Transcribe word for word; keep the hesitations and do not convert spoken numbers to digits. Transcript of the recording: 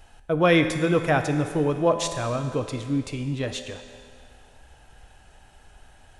I waved to the lookout in the forward watchtower and got his routine gesture.